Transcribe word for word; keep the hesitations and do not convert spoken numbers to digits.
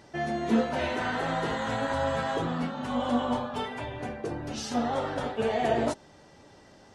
Yo te amo, solo creo.